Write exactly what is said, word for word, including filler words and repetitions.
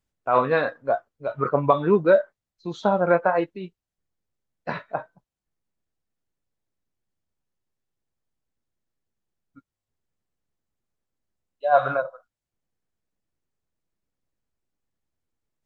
Taunya nggak nggak berkembang juga. Susah ternyata I T. Ya benar.